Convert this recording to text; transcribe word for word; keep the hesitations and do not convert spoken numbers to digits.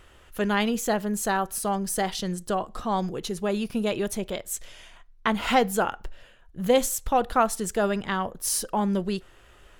for ninety-seven south song sessions dot com, which is where you can get your tickets. And heads up, this podcast is going out on the week